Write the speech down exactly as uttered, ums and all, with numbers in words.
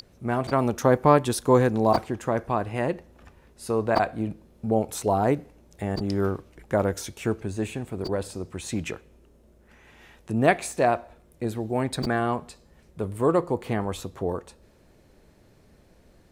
Mounted on the tripod, just go ahead and lock your tripod head so that you won't slide and you've got a secure position for the rest of the procedure. The next step is we're going to mount the vertical camera support